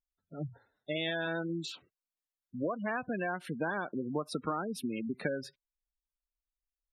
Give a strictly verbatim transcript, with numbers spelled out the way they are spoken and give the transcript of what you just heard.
And what happened after that was what surprised me, because